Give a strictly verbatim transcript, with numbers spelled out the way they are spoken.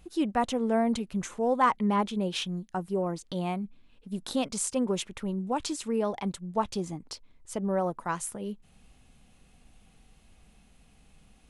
You'd better learn to control that imagination of yours, Anne, if you can't distinguish between what is real and what isn't, said Marilla crossly.